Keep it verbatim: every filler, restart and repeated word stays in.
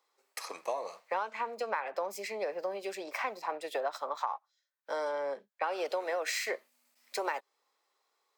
很棒啊。然后他们就买了东西，甚至有些东西就是一看就他们就觉得很好，嗯，然后也都没有试就买。